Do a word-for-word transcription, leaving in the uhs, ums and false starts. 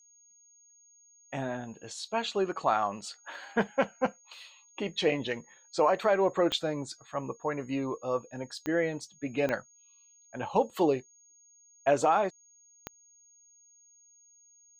and especially the clowns keep changing. So I try to approach things from the point of view of an experienced beginner. And hopefully, as I